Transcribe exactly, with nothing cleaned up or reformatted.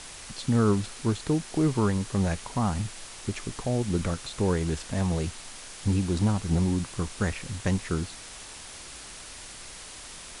Its nerves were still quivering from that cry, which recalled the dark story of his family, and he was not in the mood for fresh adventures.